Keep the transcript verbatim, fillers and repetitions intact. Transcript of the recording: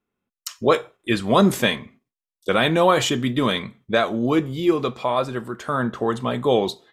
What is one thing that I know I should be doing that would yield a positive return towards my goals